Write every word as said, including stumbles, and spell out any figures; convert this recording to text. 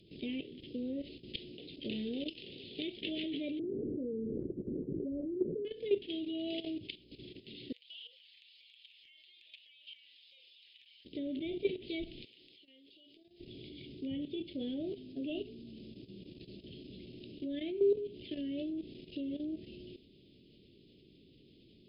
That was, well, that was the new very complicated. Okay? So this is just timetable one to twelve, okay? one times two